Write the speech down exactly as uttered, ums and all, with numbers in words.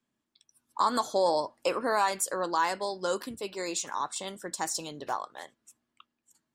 On the whole, it provides a reliable low-configuration option for testing and development.